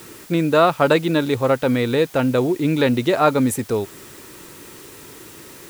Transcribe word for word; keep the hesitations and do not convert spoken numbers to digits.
ನಿಂದ ಹಡಗಿನಲ್ಲಿ ಹೊರಟ ಮೇಲೆ ತಂಡವು ಇಂಗ್ಲೆಂಡಿಗೆ ಆಗಮಿಸಿತು.